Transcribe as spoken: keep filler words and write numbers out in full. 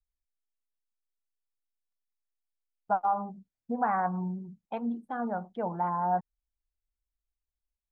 Vâng, nhưng mà em nghĩ sao nhở, kiểu là